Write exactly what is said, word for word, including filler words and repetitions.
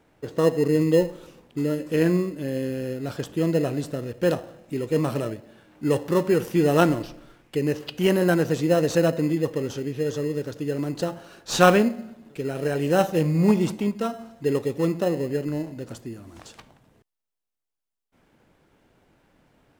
Está ocurriendo en eh, la gestión de las listas de espera y, lo que es más grave, los propios ciudadanos que tienen la necesidad de ser atendidos por el Servicio de Salud de Castilla-La Mancha saben que la realidad es muy distinta de lo que cuenta el Gobierno de Castilla-La Mancha.